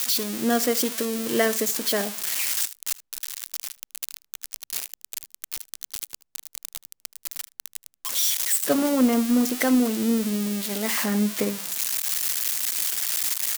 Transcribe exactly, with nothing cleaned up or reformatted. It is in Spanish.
No sé si tú la has escuchado. Es como una música muy indie, muy relajante.